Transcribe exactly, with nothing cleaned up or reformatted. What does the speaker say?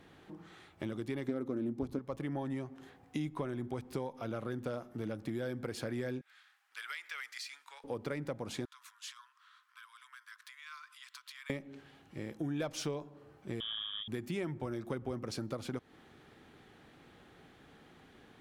en lo que tiene que ver con el impuesto al patrimonio y con el impuesto a la renta de la actividad empresarial del veinte, veinticinco o treinta por ciento en función del volumen de actividad, y esto tiene eh, un lapso eh, de tiempo en el cual pueden presentarse los